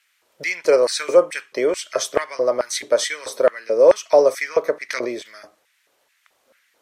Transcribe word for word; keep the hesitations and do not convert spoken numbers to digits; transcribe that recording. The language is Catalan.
Dintre dels seus objectius es troben l'emancipació dels treballadors o la fi del capitalisme.